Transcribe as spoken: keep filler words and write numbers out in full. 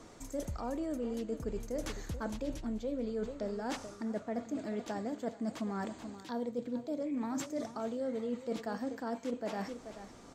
Audio வெளியீடு குறித்து update ஒன்றை வெளியிட்டுள்ளார் அந்த படத்தின் எழுத்தாளர் ரத்னகுமார். அவரது ட்விட்டரில் மாஸ்டர் ஆடியோ வெளியீட்டிற்காக காத்திருப்பதாக